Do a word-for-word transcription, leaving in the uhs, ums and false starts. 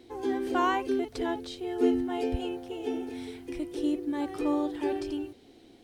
If I could touch you with my pinky, could keep my cold heart tinky.